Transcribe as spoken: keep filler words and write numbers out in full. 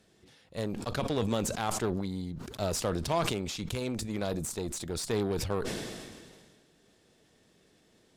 And a couple of months after we uh, started talking, she came to the United States to go stay with her